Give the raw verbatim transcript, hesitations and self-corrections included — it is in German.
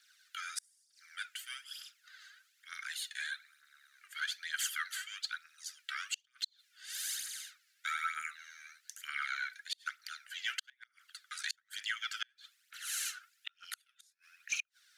Mittwoch war ich in, war ich nähe Frankfurt in so Darmstadt, ähm, weil ich habe einen Videodreh gehabt, also ich habe ein Video gedreht.